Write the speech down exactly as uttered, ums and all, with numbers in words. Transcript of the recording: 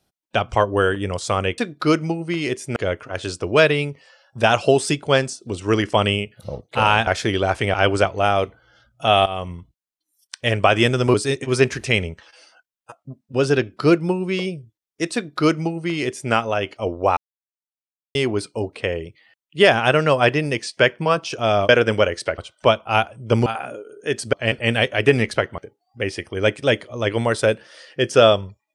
That part where, you know, Sonic, it's a good movie. It's not, uh, crashes the wedding. That whole sequence was really funny. Oh, I actually laughing. I was out loud. Um, and by the end of the movie, it, it was entertaining. Was it a good movie? It's a good movie. It's not like a wow. It was okay. Yeah, I don't know. I didn't expect much. Uh, better than what I expected. But uh, the uh, it's and, and I, I didn't expect much. Basically, like like like Omar said, it's um.